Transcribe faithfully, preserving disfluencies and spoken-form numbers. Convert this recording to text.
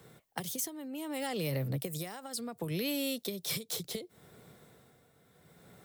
αρχίσαμε μία μεγάλη έρευνα και διάβασμα πολύ και και και και